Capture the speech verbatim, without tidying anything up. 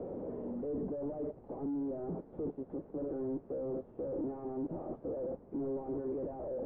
It, the lights on the uh, switches are flickering, so it's shutting down on top so that it no longer get out.